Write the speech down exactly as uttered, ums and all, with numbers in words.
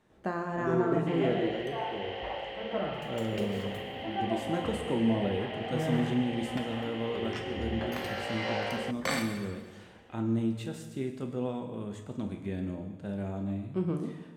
Ta rána nevyjede. Když jsme to zkoumali, protože samozřejmě, když jsme zahajovali léčbu verídy, tak jsme se na to měřili. A nejčastěji to bylo špatnou hygienou té rány. Mm-hmm.